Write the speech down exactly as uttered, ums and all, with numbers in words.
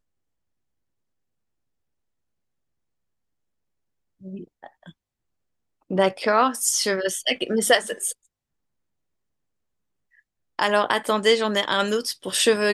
Oui. D'accord, cheveux secs. Mais ça, ça- ça- alors attendez, j'en ai un autre pour cheveux